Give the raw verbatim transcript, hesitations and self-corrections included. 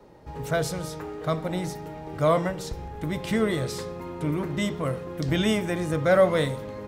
professors, companies, governments to be curious, to look deeper, to believe there is a better way.